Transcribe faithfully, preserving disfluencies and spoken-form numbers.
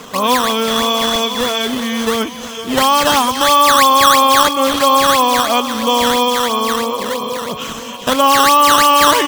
يا غير يا رحمن يا الله الهي